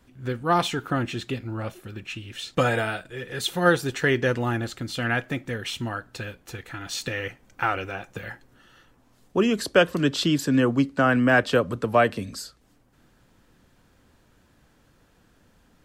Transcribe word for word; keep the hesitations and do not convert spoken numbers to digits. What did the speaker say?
The roster crunch is getting rough for the Chiefs. But uh, as far as the trade deadline is concerned, I think they're smart to, to kind of stay out of that there. What do you expect from the Chiefs in their Week nine matchup with the Vikings?